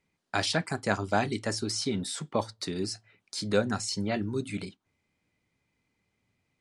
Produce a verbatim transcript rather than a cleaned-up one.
À chaque intervalle est associée une sous-porteuse qui donne un signal modulé.